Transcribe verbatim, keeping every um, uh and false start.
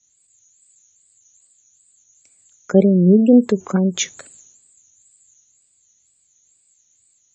Коренюгин туканчик.